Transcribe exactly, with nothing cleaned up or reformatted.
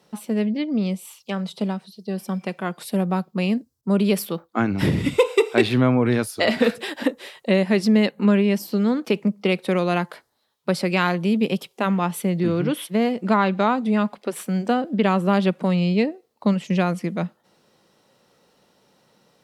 Bahsedebilir miyiz? Yanlış telaffuz ediyorsam tekrar kusura bakmayın. Moriyasu. Aynen. Hajime Moriyasu. Evet. Eee, Hajime Moriyasu'nun teknik direktör olarak başa geldiği bir ekipten Hı hı. bahsediyoruz ve galiba Dünya Kupası'nda biraz daha Japonya'yı konuşacağız gibi.